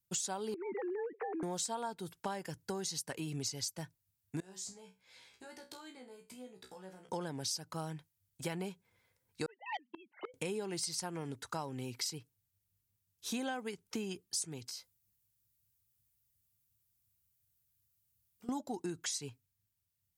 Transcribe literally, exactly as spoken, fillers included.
Jos sallii nuo salatut paikat toisesta ihmisestä, myös ne, joita toinen ei tiennyt olevan olemassakaan, ja ne, joita ei olisi sanonut kauniiksi. Hilary T. Smith. Luku yksi.